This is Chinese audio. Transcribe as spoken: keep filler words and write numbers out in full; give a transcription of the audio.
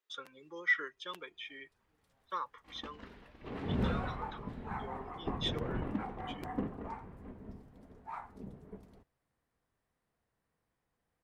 省宁波市江北区大埔乡一江河塘有应秀人故居。